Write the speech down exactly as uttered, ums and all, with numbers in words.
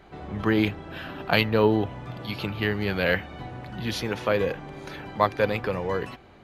Bree, I know you can hear me in there. You just need to fight it. Mark, that ain't gonna work.